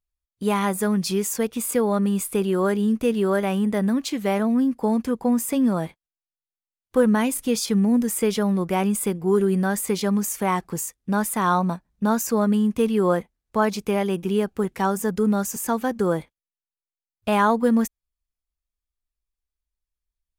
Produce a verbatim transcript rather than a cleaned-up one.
E a razão disso é que seu homem exterior e interior ainda não tiveram um encontro com o Senhor. Por mais que este mundo seja um lugar inseguro e nós sejamos fracos, nossa alma, nosso homem interior, pode ter alegria por causa do nosso Salvador. É algo emocionante.